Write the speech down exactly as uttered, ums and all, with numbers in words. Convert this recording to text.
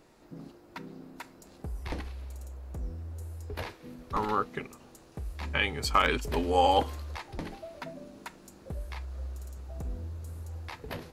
Armor can hang as high as the wall.